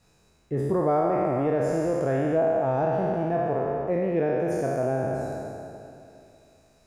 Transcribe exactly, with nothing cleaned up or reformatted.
Es probable que hubiera sido traída a Argentina por emigrantes catalanes.